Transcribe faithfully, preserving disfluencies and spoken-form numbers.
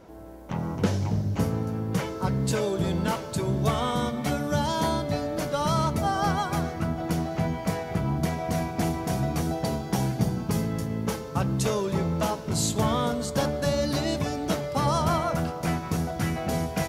I told you not to wander around in the dark. I told you about the swans that they live in the park.